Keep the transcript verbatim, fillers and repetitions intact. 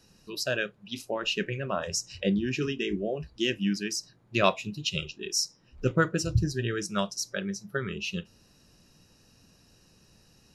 will set up before shipping the mice, and usually they won't give users the option to change this. The purpose of this video is not to spread misinformation.